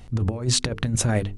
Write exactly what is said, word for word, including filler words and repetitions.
The boys stepped inside.